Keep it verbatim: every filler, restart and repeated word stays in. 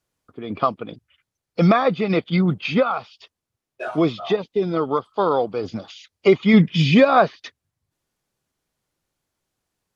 marketing company. Imagine if you just was just in the referral business. If you just